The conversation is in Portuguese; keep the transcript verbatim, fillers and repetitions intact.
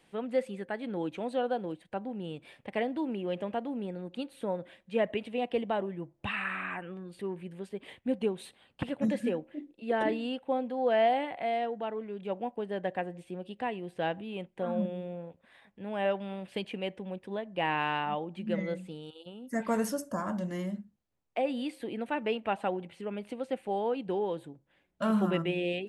Vamos dizer assim, você tá de noite, onze horas da noite, tu tá dormindo, tá querendo dormir, ou então tá dormindo, no quinto sono, de repente vem aquele barulho, pá, no seu ouvido, você, meu Deus, o que que aconteceu? E aí, quando é, é o barulho de alguma coisa da casa de cima que caiu, sabe? Uhum. Então, não é um sentimento muito legal, digamos É. assim. Você acorda assustado, né? É isso, e não faz bem pra saúde, principalmente se você for idoso. Se for Aham. bebê,